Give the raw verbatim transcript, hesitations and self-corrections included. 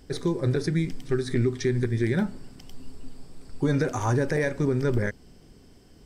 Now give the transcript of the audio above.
इसको अंदर से भी थोड़ी सी लुक चेंज करनी चाहिए ना। कोई अंदर आ जाता है यार, कोई बंदा बैठ